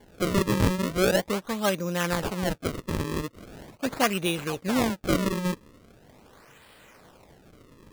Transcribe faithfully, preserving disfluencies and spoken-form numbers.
Bőratok a Hajdúnánál színletek, hogy felidézzék, nem?